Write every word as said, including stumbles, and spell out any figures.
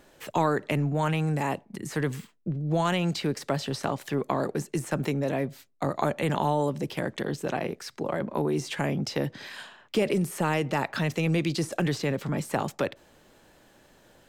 art and wanting that sort of wanting to express yourself through art was is something that I've, are, in all of the characters that I explore, I'm always trying to get inside that kind of thing and maybe just understand it for myself. But